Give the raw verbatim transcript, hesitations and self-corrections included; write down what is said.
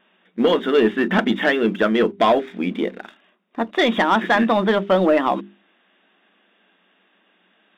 某种程度也是他比蔡英文比较没有包袱一点啦。他正想要煽动这个氛围，好吗？